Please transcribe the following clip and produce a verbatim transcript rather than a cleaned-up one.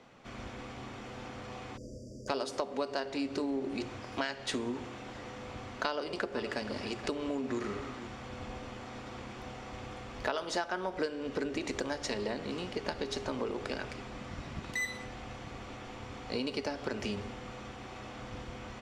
Kalau stopwatch tadi itu maju, kalau ini kebalikannya, hitung mundur. Kalau misalkan mau berhenti di tengah jalan, ini kita pencet tombol oke lagi. Nah, ini kita berhenti.